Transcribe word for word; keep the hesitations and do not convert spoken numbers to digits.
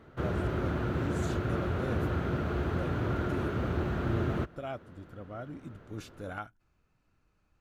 ela deve ter um contrato de trabalho e depois terá